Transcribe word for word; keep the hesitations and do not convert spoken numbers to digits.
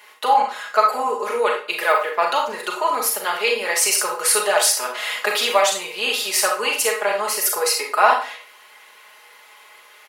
В том, какую роль играл преподобный в духовном становлении российского государства, какие важные вехи и события проносят сквозь века,